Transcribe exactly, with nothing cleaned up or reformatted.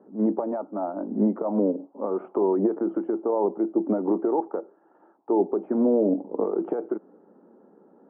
непонятно никому, что если существовала преступная группировка, то почему часть